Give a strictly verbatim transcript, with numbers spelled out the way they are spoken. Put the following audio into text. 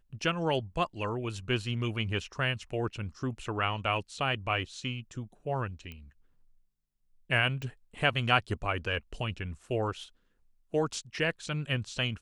General Butler was busy moving his transports and troops around outside by sea to quarantine. And, having occupied that point in force, Forts Jackson and Saint